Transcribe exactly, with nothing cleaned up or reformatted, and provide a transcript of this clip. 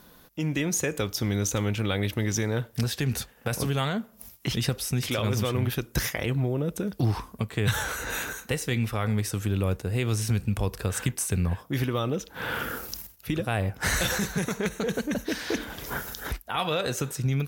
In dem Setup zumindest haben wir ihn schon lange nicht mehr gesehen, ja. Das stimmt. Weißt Und du, wie lange? Ich, ich hab's nicht. Ich glaube, es waren ungefähr drei Monate. Uh, okay. Deswegen fragen mich so viele Leute, hey, was ist mit dem Podcast? Gibt's den noch? Wie viele waren das? Viele? Drei. Aber es hat sich niemand